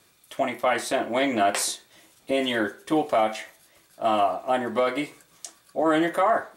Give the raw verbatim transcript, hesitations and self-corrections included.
twenty-five cent wing nuts in your tool pouch uh, on your buggy or in your car.